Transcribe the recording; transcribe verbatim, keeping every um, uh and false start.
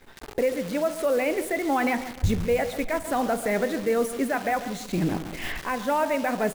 presidiu a solene cerimônia de beatificação da serva de Deus Isabel Cristina. A jovem Barbacena